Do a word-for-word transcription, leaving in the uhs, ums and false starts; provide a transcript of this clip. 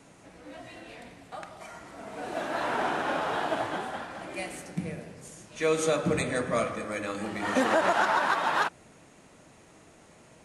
A guest appearance. Joe's uh, putting hair product in right now. He'll be